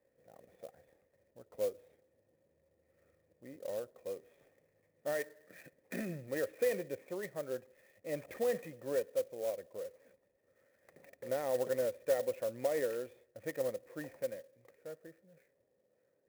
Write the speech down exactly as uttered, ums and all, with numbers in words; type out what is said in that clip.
Now on the side. We're close. We are close. All right. We are sanded to three hundred twenty grits. That's a lot of grits. Now we're going to establish our miters. I think I'm going to pre-fin it. Should I pre-finish?